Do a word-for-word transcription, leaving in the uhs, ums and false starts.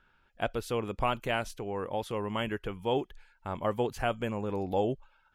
episode of the podcast, or also a reminder to vote. Um, our votes have been a little low